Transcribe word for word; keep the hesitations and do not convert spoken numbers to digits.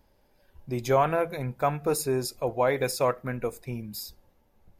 The genre encompasses a wide assortment of themes.